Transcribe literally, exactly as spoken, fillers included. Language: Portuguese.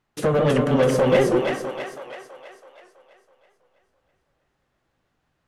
questão da manipulação mesmo?